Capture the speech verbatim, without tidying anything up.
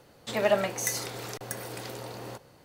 Give it a mix.